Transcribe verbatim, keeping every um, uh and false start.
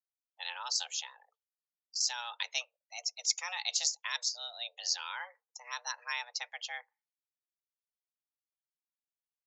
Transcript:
and it also shattered. So I think it's it's kind of, it's just absolutely bizarre to have that high of a temperature.